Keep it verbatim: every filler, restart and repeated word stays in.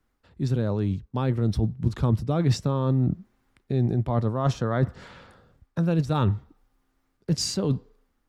Israeli migrants would, would come to Dagestan in, in part of Russia, right? And then it's done. It's so